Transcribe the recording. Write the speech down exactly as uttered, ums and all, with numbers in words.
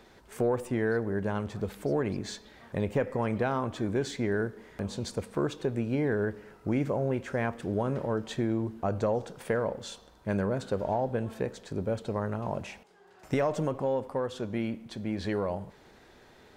Fourth year, we were down into the forties, and it kept going down to this year. And since the first of the year, we've only trapped one or two adult ferals, and the rest have all been fixed to the best of our knowledge. The ultimate goal, of course, would be to be zero.